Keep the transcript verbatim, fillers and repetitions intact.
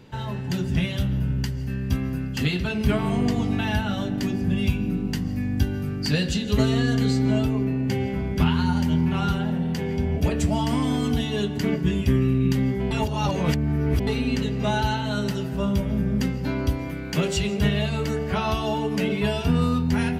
Out with him, she'd been going out with me. Said she'd let us know by tonight which one it would be. I was waited by the phone, but she never called me up.